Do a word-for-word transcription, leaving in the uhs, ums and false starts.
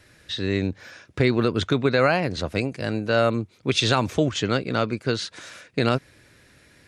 in people that was good with their hands, I think, and um, which is unfortunate, you know, because, you know,